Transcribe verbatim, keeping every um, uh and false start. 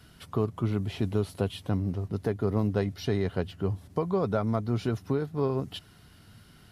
w korku, żeby się dostać tam do, do tego ronda i przejechać go. Pogoda ma duży wpływ, bo